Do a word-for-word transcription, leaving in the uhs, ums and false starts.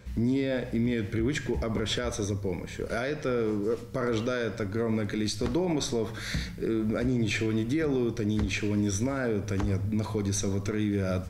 не имеют привычку обращаться за помощью. А это порождает огромное количество домыслов. Они ничего не делают, они ничего не знают, они находятся в отрыве от